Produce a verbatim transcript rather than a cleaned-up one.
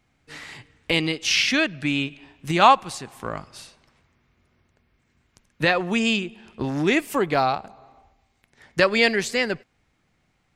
And it should be the opposite for us. That we live for God, that we understand the